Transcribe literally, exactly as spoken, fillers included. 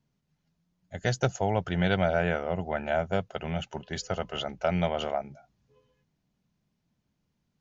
Aquesta fou la primera medalla d'or guanyada per un esportista representant Nova Zelanda.